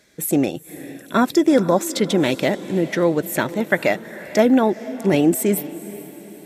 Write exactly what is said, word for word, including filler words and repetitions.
Simi. After their loss to Jamaica and a draw with South Africa, Dave Noel Lane says